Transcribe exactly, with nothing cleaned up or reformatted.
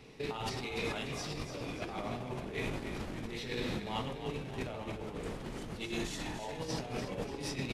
আজকে আইন শৃঙ্খলা আরম্ভ করে দেশের মানব অধিকার আরম্ভ করে যে অবস্থা পরিস্থিতি